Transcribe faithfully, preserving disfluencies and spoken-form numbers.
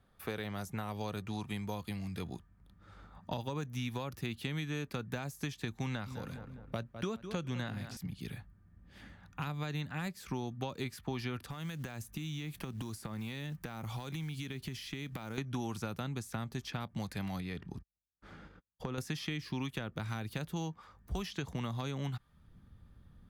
فریم از نوار دوربین باقی مونده بود. آقا به دیوار تکیه میده تا دستش تکون نخوره و دو تا دونه عکس میگیره. اولین عکس رو با اکسپوژر تایم دستی یک تا دو ثانیه در حالی میگیره که شی برای دور زدن به سمت چپ متمایل بود. خلاصه شی شروع کرد به حرکت و پشت خونه های اون